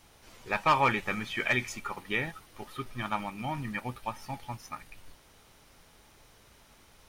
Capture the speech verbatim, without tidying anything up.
La parole est à Monsieur Alexis Corbière, pour soutenir l'amendement numéro trois cent trente-cinq.